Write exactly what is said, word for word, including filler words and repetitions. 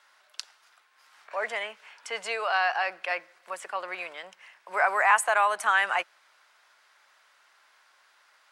or Jenny, to do a, a, a what's it called, a reunion. We're, we're asked that all the time. I